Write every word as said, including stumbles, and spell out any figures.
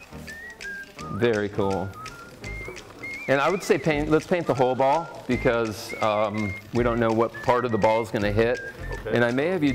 Very cool. And I would say paint, let's paint the whole ball because um, we don't know what part of the ball is going to hit. Okay. And I may have you